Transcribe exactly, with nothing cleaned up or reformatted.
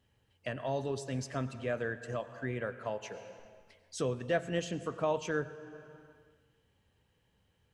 And all those things come together to help create our culture. So the definition for culture